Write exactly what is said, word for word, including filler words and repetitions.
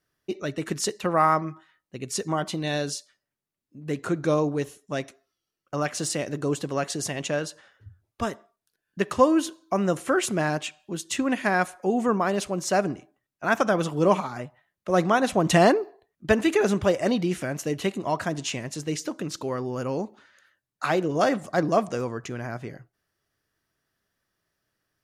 like they could sit Thuram, they could sit Martinez, they could go with like Alexis, the ghost of Alexis Sanchez, but the close on the first match was two and a half over minus one seventy, and I thought that was a little high, but like minus one ten. Benfica doesn't play any defense. They're taking all kinds of chances. They still can score a little. I love, I love the over two and a half here.